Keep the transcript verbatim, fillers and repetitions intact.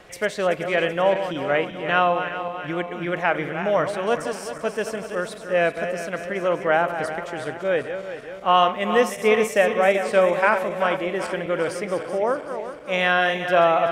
Especially like if you had a null key, right? Now you would you would have even more. So let's just put this in first, uh, put this in a pretty little graph because pictures are good. Um, in this data set, right? So half of my data is going to go to a single core, and uh,